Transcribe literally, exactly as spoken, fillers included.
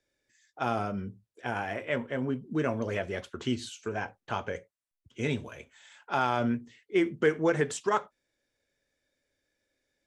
Um, uh, and, and we, we don't really have the expertise for that topic anyway. Um, it, but what had struck